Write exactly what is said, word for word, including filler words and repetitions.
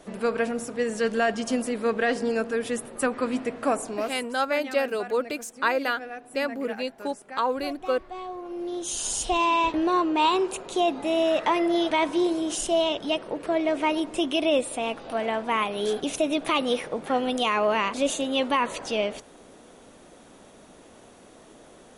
Wyobrażam sobie, że dla dziecięcej wyobraźni no to już jest całkowity kosmos. He नवें जे robotics आयला ते भुरगीं खूप आवडीन कर. Mi się moment, kiedy oni bawili się, jak upolowali tygrysa, jak polowali. I wtedy pani ich upomniała, że się nie bawcie.